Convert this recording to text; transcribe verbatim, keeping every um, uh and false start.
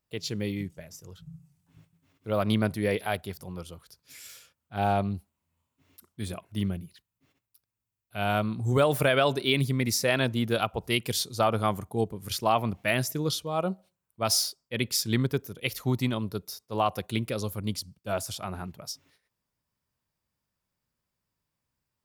catchen met je pijnstiller. Terwijl dat niemand u eigenlijk heeft onderzocht. Um, dus ja, op die manier. Um, hoewel vrijwel de enige medicijnen die de apothekers zouden gaan verkopen verslavende pijnstillers waren, was R X Limited er echt goed in om het te laten klinken alsof er niks duisters aan de hand was.